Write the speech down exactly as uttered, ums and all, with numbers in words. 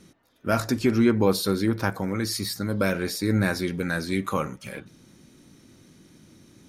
وقتی که روی بازسازی و تکامل سیستم بررسی نظیر به نظیر کار میکردیم.